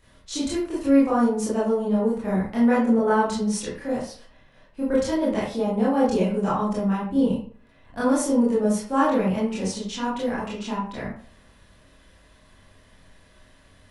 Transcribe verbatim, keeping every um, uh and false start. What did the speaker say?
She took the three volumes of Evelina with her and read them aloud to Mister Crisp, who pretended that he had no idea who the author might be, and listened with the most flattering interest to chapter after chapter.